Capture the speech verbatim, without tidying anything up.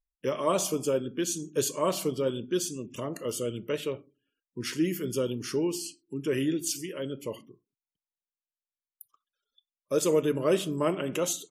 Er aß von seinen Bissen, es aß von seinen Bissen und trank aus seinem Becher und schlief in seinem Schoß, unterhielt's wie eine Tochter. Als aber dem reichen Mann ein Gast